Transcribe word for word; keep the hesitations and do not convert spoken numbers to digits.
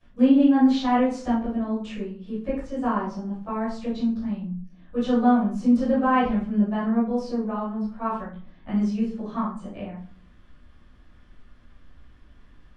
Leaning on the shattered stump of an old tree, he fixed his eyes on the far stretching plain, which alone seemed to divide him from the venerable Sir Ronald Crawford and his youthful haunts at Ayr.